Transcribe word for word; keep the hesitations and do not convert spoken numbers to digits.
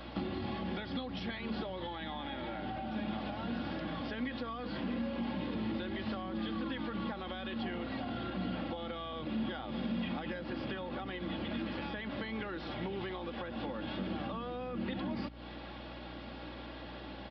There's no chainsaw going on in there. Same guitars. Same guitars. Just a different kind of attitude. But uh, yeah, I guess it's still, I mean, same fingers moving on the fretboard. Uh, it was